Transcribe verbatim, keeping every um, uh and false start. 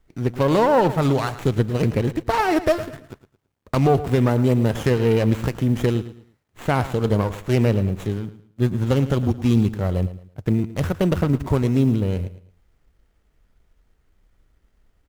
זה כבר לא פלואציות ודברים כאלה, זה טיפה יותר עמוק ומעניין מאשר המשחקים של סאס, או לא יודע מה, או סטרים אלמנט, שזה דברים תרבותיים נקרא להם. אתם, איך אתם בכלל מתכוננים ל...